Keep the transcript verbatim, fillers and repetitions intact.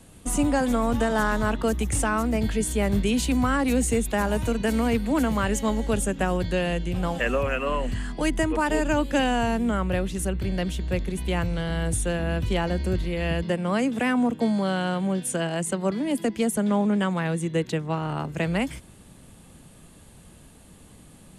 Single nou de la Narcotic Sound and Christian D și Marius este alături de noi. Bună, Marius, mă bucur să te aud din nou. Hello, hello. Uite, îmi pare rău că nu am reușit să-l prindem și pe Cristian să fie alături de noi. Vreau oricum mult să, să vorbim. Este piesă nouă, nu ne-am mai auzit de ceva vreme.